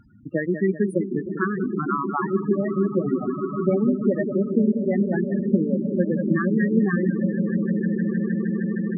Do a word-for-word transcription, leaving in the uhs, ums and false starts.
thirty-three percent of time on all body care and gym. Then get a fifteen percent reduction period for just nine ninety-nine.